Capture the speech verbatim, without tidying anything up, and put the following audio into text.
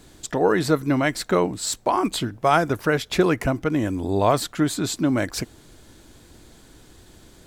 Stories of New Mexico, sponsored by the Fresh Chili Company in Las Cruces, New Mexico.